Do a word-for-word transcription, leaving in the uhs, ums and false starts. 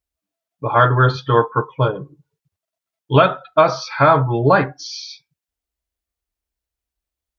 The hardware store proclaimed, "Let us have lights!"